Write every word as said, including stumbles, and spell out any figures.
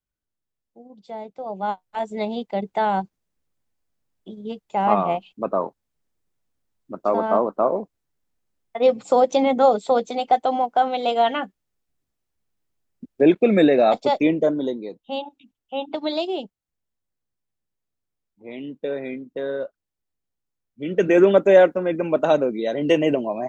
टूट जाए तो आवाज नहीं करता। ये क्या है? हाँ बताओ, बताओ अच्छा। बताओ बताओ। अरे सोचने दो, सोचने का तो मौका मिलेगा ना। बिल्कुल मिलेगा, आपको अच्छा। तीन टर्न मिलेंगे। हिंट, हिंट मिलेगी? हिंट हिंट हिंट दे दूंगा तो यार तुम एकदम बता दोगे यार, हिंट नहीं दूंगा मैं।